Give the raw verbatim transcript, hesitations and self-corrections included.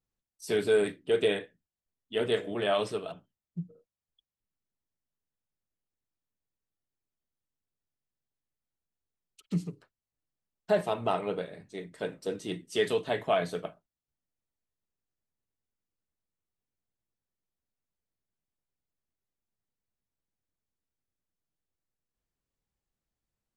是不是有点有点无聊是吧？太繁忙了呗，这可能整体节奏太快是吧？